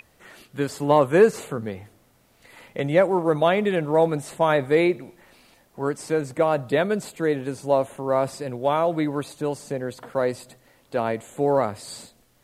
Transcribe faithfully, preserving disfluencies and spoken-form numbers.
this love is for me. And yet we're reminded in Romans five eight, where it says, God demonstrated his love for us, and while we were still sinners, Christ died for us.